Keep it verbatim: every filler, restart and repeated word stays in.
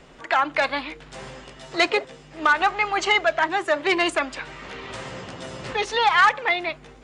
काम कर रहे हैं, लेकिन मानव ने मुझे बताना जरूरी नहीं समझा। पिछले आठ महीने